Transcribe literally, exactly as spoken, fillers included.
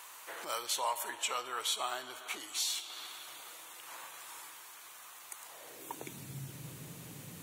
Let us offer each other a sign of peace.